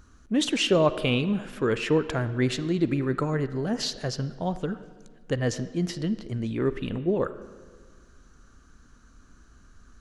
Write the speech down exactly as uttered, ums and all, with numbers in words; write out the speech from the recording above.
Mister Shaw came, for a short time recently, to be regarded less as an author than as an incident in the European war.